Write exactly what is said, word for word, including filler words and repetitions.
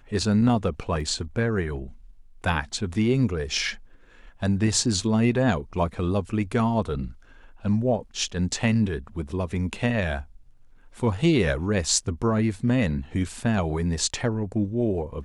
is another place of burial, that of the English, and this is laid out like a lovely garden, and watched and tended with loving care. For here rest the brave men who fell in this terrible war of